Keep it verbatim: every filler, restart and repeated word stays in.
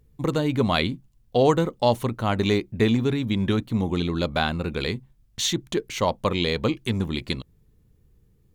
സാമ്പ്രദായികമായി, order offer കാർഡിലെ delivery വിൻഡോയ്ക്ക് മുകളിലുള്ള ബാനറുകളെ 'Shipt shopper label' എന്ന് വിളിക്കുന്നു.